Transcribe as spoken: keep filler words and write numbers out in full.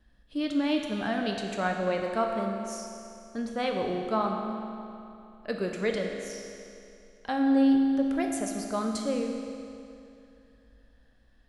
He had made them only to drive away the goblins, and they were all gone. A good riddance. Only the princess was gone too.